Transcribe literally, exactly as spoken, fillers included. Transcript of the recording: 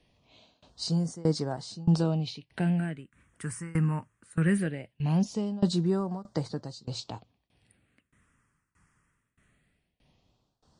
新生児は心臓に疾患があり、女性もそれぞれ慢性の持病を持った人たちでした。